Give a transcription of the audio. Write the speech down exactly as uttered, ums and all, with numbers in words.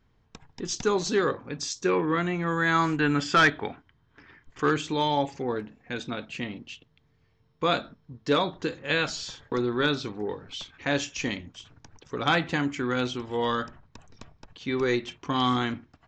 it's still zero. It's still running around in a cycle. First law for it has not changed. But delta S for the reservoirs has changed. For the high temperature reservoir, Q H prime